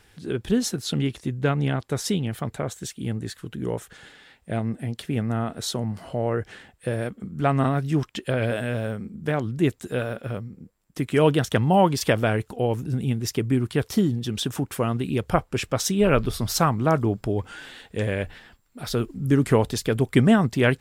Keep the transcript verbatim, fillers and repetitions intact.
Priset som gick till Danyata Singh, en fantastisk indisk fotograf, en, en kvinna som har eh, bland annat gjort eh, väldigt eh, tycker jag, ganska magiska verk av den indiska byråkratin som så fortfarande är pappersbaserad och som samlar då på eh, alltså byråkratiska dokument i arkiv